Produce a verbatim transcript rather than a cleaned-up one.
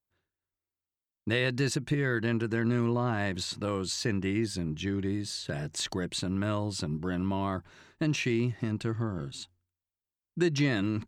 They had disappeared into their new lives, those Cindys and Judys at Scripps and Mills and Bryn Mawr, and she into hers. The gin